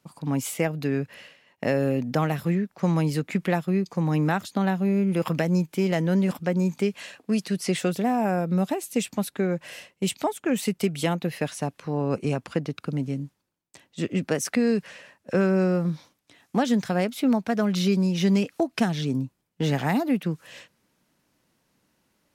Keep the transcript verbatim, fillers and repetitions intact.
comment ils servent de, euh, dans la rue, comment ils occupent la rue, comment ils marchent dans la rue, l'urbanité, la non-urbanité. Oui, toutes ces choses-là euh, me restent et je pense que, et je pense que c'était bien de faire ça pour, et après d'être comédienne. Je, parce que euh, moi, je ne travaille absolument pas dans le génie. Je n'ai aucun génie. J'ai rien du tout.